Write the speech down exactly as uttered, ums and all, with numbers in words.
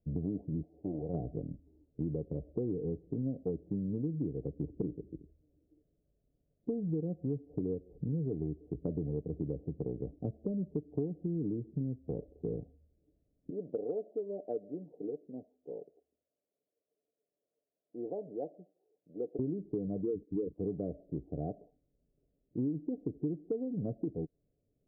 двух вещей разом, ибо простое Эссене очень не любило таких прихотей. «Пусть дурак ест хлеб, мне же лучше», — подумала про себя супруга. «Останется кофе и лишняя порция». И бросила один хлеб на стол. Иван Яковлевич для приличия надел сверху рубашки фрак и, усевшись перед столом, насыпал